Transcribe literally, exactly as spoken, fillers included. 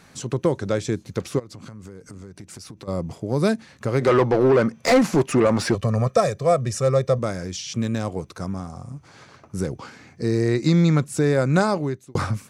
שאותו, כדאי שתתאפסו על עצמכם ותתפסו את הבחור הזה. כרגע לא ברור להם איפה צולם הסרטון או מתי. את רואה, בישראל לא הייתה בעיה, יש שני נערות, כמה... זהו. אם יימצא הנער, הוא יצורף